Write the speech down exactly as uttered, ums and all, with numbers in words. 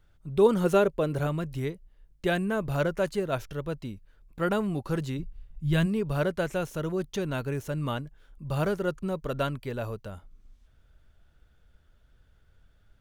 दोन हजार पंधरा मध्ये त्यांना भारताचे राष्ट्रपती प्रणव मुखर्जी यांनी भारताचा सर्वोच्च नागरी सन्मान भारतरत्न प्रदान केला होता.